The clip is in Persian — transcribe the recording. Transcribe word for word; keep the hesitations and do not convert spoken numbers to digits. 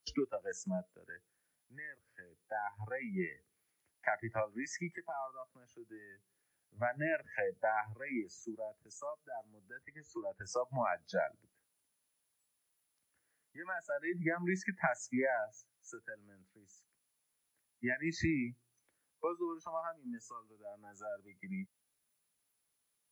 دو تا قسمت داره: نرخ بهره کپیتال ریسکی که پرداخت نشده و نرخ بهره صورت حساب در مدتی که صورت حساب مؤجل بود. یه مسئله دیگه هم ریسک تسویه است، ستلمنت ریسک. یعنی چی؟ باز دوباره شما همین مثال رو در نظر بگیرید.